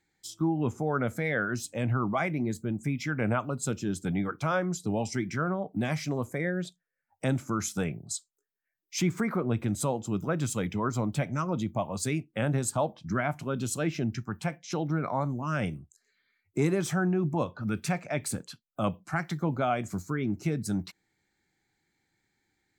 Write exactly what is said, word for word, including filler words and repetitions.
School of Foreign Affairs, and her writing has been featured in outlets such as the New York Times, the Wall Street Journal, National Affairs, and First Things. She frequently consults with legislators on technology policy and has helped draft legislation to protect children online. It is her new book, The Tech Exit, a practical guide for freeing kids and